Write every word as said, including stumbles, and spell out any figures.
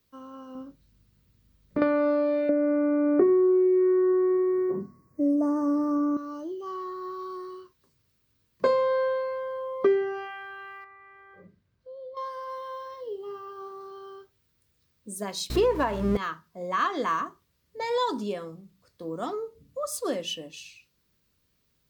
Zaśpiewaj na la-la melodię, którą usłyszysz.